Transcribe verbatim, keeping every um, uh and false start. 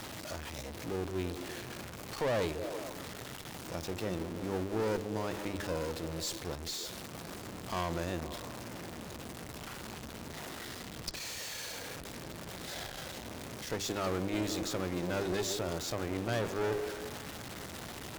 ahead. Lord, we pray that again your word might be heard in this place. Amen. Tracy and I were musing, some of you know this, uh, some of you may have